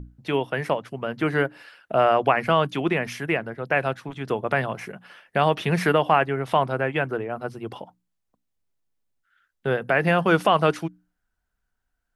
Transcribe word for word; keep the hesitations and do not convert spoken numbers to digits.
就很少出门，就是呃晚上九点十点的时候带他出去走个半小时，然后平时的话就是放他在院子里让他自己跑。对，白天会放他出。